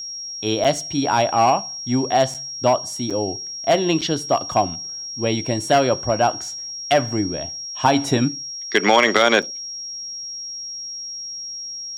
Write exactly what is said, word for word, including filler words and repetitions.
aspirus dot co, and linkshirs dot com, where you can sell your products everywhere. Hi, Tim. Good morning, Bernard.